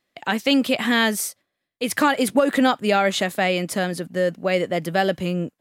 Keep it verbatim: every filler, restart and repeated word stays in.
I think it has, it's kind of, it's woken up the R S F A in terms of the way that they're developing